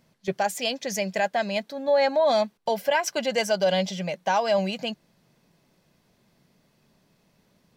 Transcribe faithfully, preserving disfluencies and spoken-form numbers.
de pacientes em tratamento no Hemoan. O frasco de desodorante de metal é um item